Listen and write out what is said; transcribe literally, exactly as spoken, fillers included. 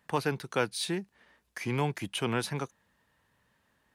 퍼센트까지 귀농 귀촌을 생각